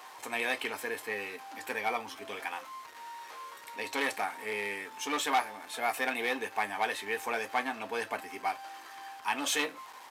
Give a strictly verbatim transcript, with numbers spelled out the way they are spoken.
Esta Navidad quiero hacer este, este regalo a un suscriptor del canal. La historia está, eh, solo se va, se va a hacer a nivel de España, ¿vale? Si vives fuera de España no puedes participar, a no ser